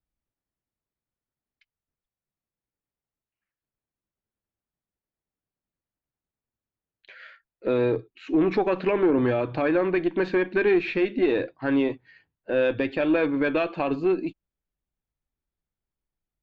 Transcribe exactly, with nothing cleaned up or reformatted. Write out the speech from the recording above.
Ee, Onu çok hatırlamıyorum ya. Tayland'a gitme sebepleri şey diye hani e, bekarlığa bir veda tarzı